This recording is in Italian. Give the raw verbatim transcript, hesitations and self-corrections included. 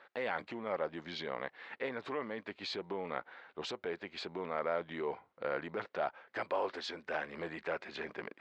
e anche una radiovisione. E naturalmente chi si abbona, lo sapete, chi si abbona a Radio eh, Libertà campa oltre cent'anni. Meditate gente, meditate.